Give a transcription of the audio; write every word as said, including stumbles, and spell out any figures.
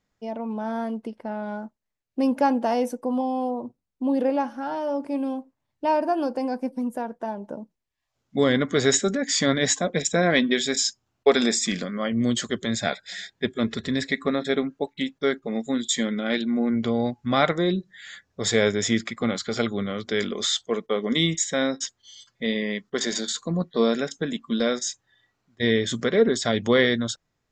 comedia romántica. Me encanta eso, como muy relajado, que uno, la verdad, no tenga que pensar tanto. Bueno, pues esta es de acción, esta, esta de Avengers es por el estilo, no hay mucho que pensar. De pronto tienes que conocer un poquito de cómo funciona el mundo Marvel, o sea, es decir, que conozcas algunos de los protagonistas, eh, pues eso es como todas las películas de superhéroes, hay buenos,